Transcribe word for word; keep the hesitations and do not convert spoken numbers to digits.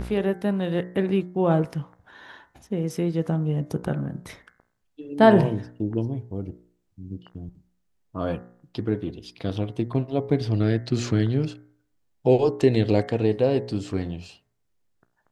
Prefiere tener el I Q alto. Sí, sí, yo también, totalmente. Sí, no, Dale. es que es lo mejor. Mucho. A ver, ¿qué prefieres? ¿Casarte con la persona de tus sueños o tener la carrera de tus sueños?